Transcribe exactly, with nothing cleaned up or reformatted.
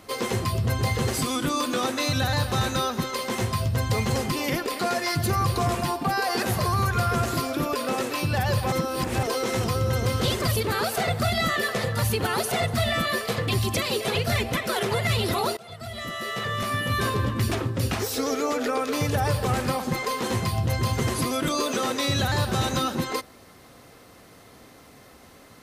सुरु ननी लाबान तुमको गिफ्ट करी छु को मोबाइल फूल सुरु ननी लाबान ए कसी भाव सरकुला कसी भाव सरकुला देखि जाई कई घंटा करमु नहीं हो सुरु ननी लाबान सुरु ननी लाबान